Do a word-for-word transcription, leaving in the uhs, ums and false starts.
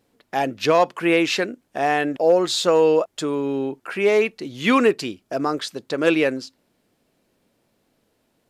and job creation, and also to create unity amongst the Tamilians.